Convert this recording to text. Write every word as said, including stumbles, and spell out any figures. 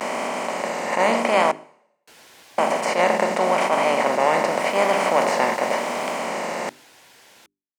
Freed gel dat it tsjerketoer fan Hegenbeint fierder fuortsakket.